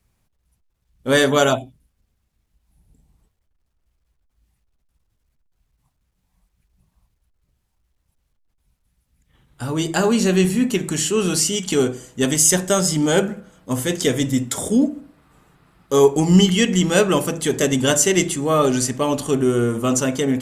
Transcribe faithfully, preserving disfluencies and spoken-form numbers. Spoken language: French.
Ouais, voilà. Ah oui, ah oui, j'avais vu quelque chose aussi que il y avait certains immeubles en fait qui avaient des trous euh, au milieu de l'immeuble. En fait, tu as des gratte-ciel et tu vois, je sais pas entre le vingt-cinquième et le